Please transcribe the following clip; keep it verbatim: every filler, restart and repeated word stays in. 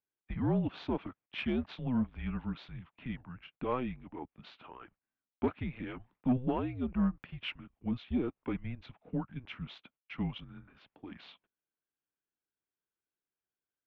The Earl of Suffolk, Chancellor of the University of Cambridge, dying about this time, Buckingham, though lying under impeachment, was yet, by means of court interest, chosen in his place.